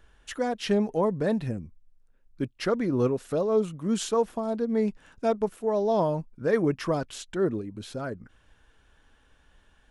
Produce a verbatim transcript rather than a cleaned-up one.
scratch him or bend him. The chubby little fellows grew so fond of me that before long they would trot sturdily beside me.